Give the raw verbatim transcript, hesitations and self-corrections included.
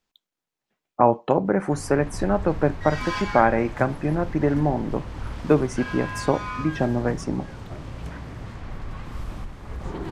A ottobre fu selezionato per partecipare ai Campionati del mondo, dove si piazzò diciannovesimo.